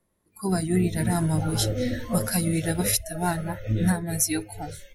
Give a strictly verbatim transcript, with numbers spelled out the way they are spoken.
ko bayurira ari amabuye, bakayurira bafite abana nta mazi yo kunywa.